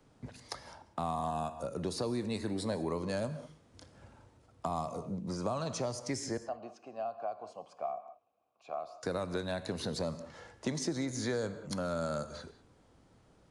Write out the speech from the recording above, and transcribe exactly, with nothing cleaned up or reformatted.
A dosahují v nich různé úrovně. A z valné části je tam vždycky nějaká jako snobská část, která jde nějakým směrem. Tím chci říct, že